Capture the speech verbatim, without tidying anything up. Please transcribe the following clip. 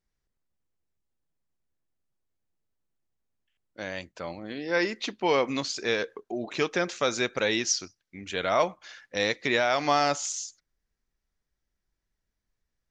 É, então, e aí, tipo, eu não sei- é, o que eu tento fazer para isso, em geral, é criar umas.